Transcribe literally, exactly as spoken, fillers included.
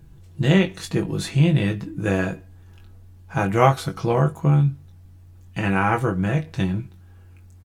Next, it was hinted that hydroxychloroquine and ivermectin